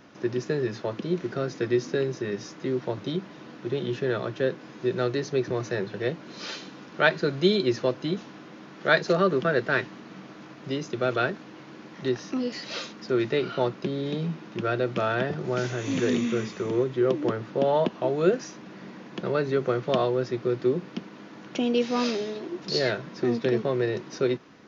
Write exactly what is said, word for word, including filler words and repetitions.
the distance is forty because the distance is still forty between Yishun and Orchard. Now this makes more sense, okay? Right, so D is forty, right? So how to find the time? This divided by this. Yes. So we take forty divided by one hundred equals to zero point four hours. Now what's zero point four hours equal to? twenty-four minutes. Yeah, so it's twenty-four minutes. So it